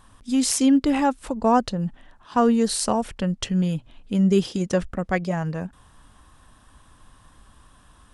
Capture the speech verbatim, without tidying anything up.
You seem to have forgotten how you softened to me in the heat of propaganda.